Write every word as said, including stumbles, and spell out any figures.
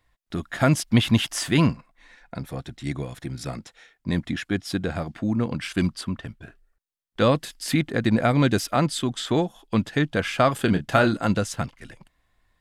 »Du kannst mich nicht zwingen«, antwortet Diego auf dem Sand, nimmt die Spitze der Harpune und schwimmt zum Tempel. Dort zieht er den Ärmel des Anzugs hoch und hält das scharfe Metall an das Handgelenk.